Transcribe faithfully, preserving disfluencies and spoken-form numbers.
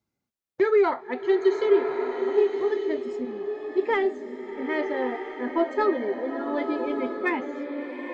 Here we are at Kansas City. Why do you call it Kansas City? Because it has a, a hotel in it, and like in Express.